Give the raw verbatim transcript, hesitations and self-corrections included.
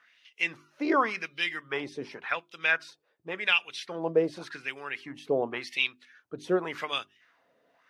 In theory, the bigger bases should help the Mets. Maybe not with stolen bases because they weren't a huge stolen base team, but certainly from a